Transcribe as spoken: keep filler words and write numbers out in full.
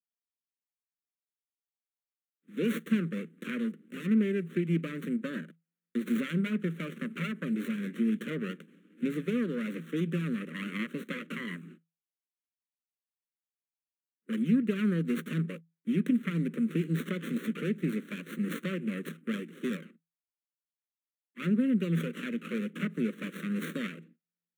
This template, titled Animated three D Bouncing Ball, was designed by professional PowerPoint designer Julie Tobrick and is available as a free download on Office dot com. When you download this template, you can find the complete instructions to create these effects in the slide notes right here. I'm going to demonstrate how to create a couple of effects on this slide.